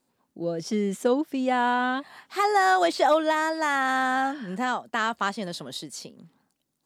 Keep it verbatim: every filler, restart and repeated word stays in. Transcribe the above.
我是 Sophia，Hello， 我是欧拉拉。你看，大家发现了什么事情？